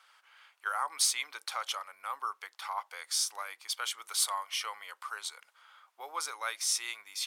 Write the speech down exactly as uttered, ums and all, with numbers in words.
Your album seemed to touch on a number of big topics, like especially with the song Show Me a Prison. What was it like seeing these